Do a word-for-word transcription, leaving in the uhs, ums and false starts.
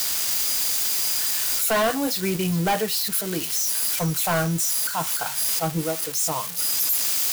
Fran was reading Letters to Felice from Franz Kafka while he wrote this song.